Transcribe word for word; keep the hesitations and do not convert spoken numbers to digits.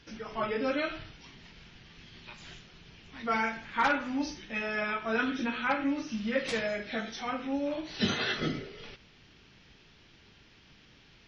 یا آیه داره و هر روز آدم میتونه هر روز یک کپیتال رو